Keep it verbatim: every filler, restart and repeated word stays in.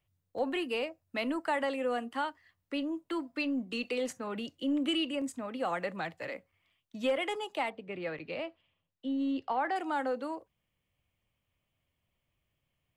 ಒಬ್ಬರಿಗೆ menu ಕಾರ್ಡಲ್ಲಿರುವಂಥ pin to pin details ನೋಡಿ ingredients ನೋಡಿ ಆರ್ಡರ್ ಮಾಡ್ತಾರೆ. ಎರಡನೇ ಕ್ಯಾಟಗರಿ ಅವರಿಗೆ ಈ ಆರ್ಡರ್ ಮಾಡೋದು